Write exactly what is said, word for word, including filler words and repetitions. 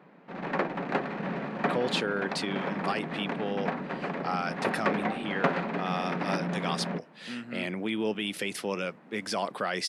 culture to invite people uh, to come and hear uh, uh, the gospel. Mm-hmm. And we will be faithful to exalt Christ